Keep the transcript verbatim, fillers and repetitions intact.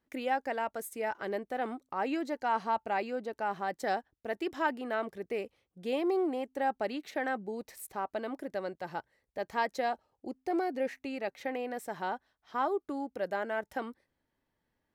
क्रियाकलापस्य अनन्तरम् आयोजकाः प्रायोजकाः च प्रतिभागिनां कृते गेमिङ्ग् नेत्र परीक्षण बूथ् स्थापनं कृतवन्तः, तथा च उत्तम दृष्टि रक्षणेन सह हाउ टु प्रदानार्थं